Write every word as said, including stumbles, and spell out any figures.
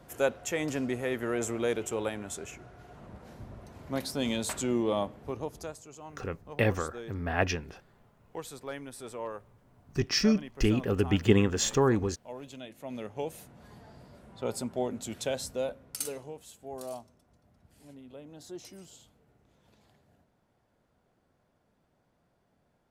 that change in behavior is related to a lameness issue. Next thing is to uh, put hoof testers on. Could have ever they, imagined. Horses' lamenesses are the true date of the, of the beginning of the story was originate from their hoof, so it's important to test that their hoofs for uh, any lameness issues.